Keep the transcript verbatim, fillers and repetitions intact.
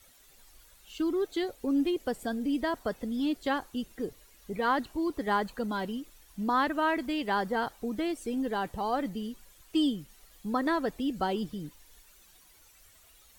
शुरू च उं'दी पसंदीदा पत्नियें चा इक, राजपूत राजकमारी, मारवाड़ दे राजा उदय सिंह राठौर दी धीऽ मनावती बाई ही।